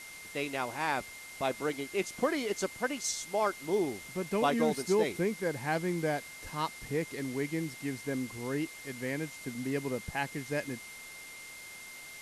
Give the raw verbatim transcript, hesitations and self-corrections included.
that they now have by bringing. It's pretty. It's a pretty smart move. But don't by you Golden still State. think that having that top pick in Wiggins gives them great advantage to be able to package that in a